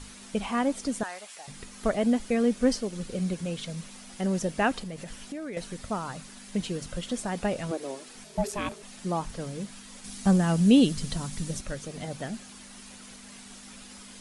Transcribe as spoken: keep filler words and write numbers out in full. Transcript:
It had its desired effect, for Edna fairly bristled with indignation, and was about to make a furious reply when she was pushed aside by Eleanor, who said loftily, "Allow me to talk to this person, Edna."